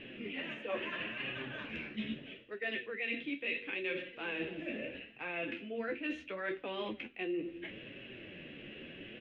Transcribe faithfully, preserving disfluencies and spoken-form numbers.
Yeah, so we're gonna we're gonna keep it kind of uh, uh, more historical and